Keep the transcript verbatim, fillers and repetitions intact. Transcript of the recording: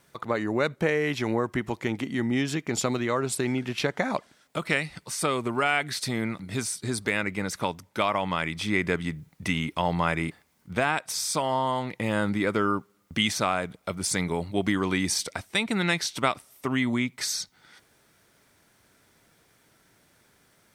Talk about your webpage and where people can get your music and some of the artists they need to check out. Okay, so the Rags tune, his his band, again, is called God Almighty, G A W D Almighty. That song and the other B-side of the single will be released, I think, in the next about three weeks.